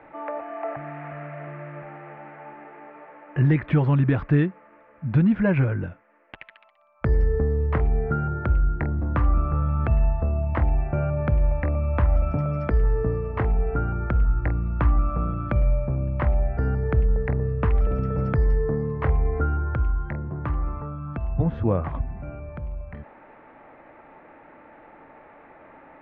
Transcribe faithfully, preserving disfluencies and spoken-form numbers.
Lectures en liberté, Denis Flageol. Bonsoir.